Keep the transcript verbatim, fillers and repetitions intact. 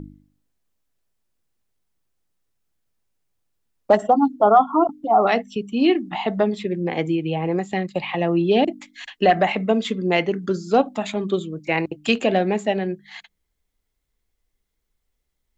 بس انا الصراحه في اوقات كتير بحب امشي بالمقادير، يعني مثلا في الحلويات لا بحب امشي بالمقادير بالظبط عشان تظبط. يعني الكيكه لو مثلا